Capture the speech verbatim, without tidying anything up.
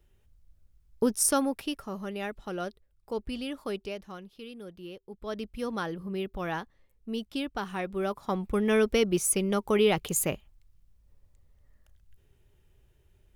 উৎসমুখী খহনীয়াৰ ফলত কপিলীৰ সৈতে ধনশিৰি নদীয়ে উপদ্বীপীয় মালভূমিৰ পৰা মিকিৰ পাহাৰবোৰক সম্পূৰ্ণৰূপে বিচ্ছিন্ন কৰি ৰাখিছে।